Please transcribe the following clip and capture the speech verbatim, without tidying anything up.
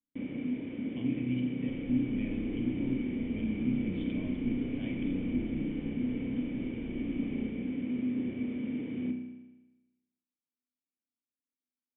Angesichts dessen wäre es sinnvoll, wenn wir uns als Straßburger Zeit lassen.